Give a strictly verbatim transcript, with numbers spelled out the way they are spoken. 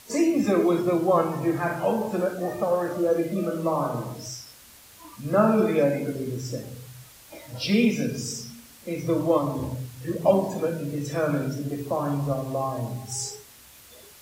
Caesar was the one who had ultimate authority over human lives. No, the early believers said. Jesus is the one who ultimately determines and defines our lives.